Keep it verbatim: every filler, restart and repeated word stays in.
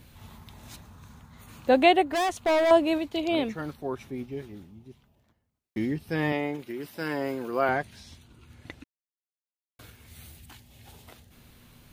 Go get a grass ball, I'll give it to him. I'm trying to force feed you. You, you just do your thing, do your thing, relax.